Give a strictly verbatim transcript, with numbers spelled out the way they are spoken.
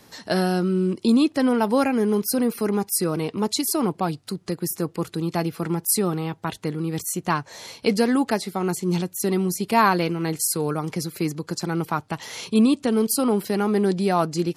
Um, in I T non lavorano e non sono in formazione, ma ci sono poi tutte queste opportunità di formazione a parte l'università? E Gianluca ci fa una segnalazione musicale, non è il solo, anche su Facebook ce l'hanno fatta. I N I T non sono un fenomeno di oggi, li